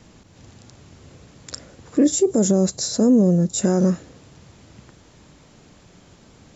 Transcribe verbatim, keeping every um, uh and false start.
включи пожалуйста с самого начала